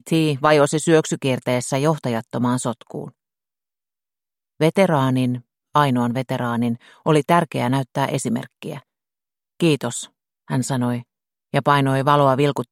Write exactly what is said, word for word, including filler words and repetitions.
T vajosi syöksykierteessä johtajattomaan sotkuun. Veteraanin, ainoan veteraanin, oli tärkeää näyttää esimerkkiä. Kiitos, hän sanoi, ja painoi valoa vilkuttamaan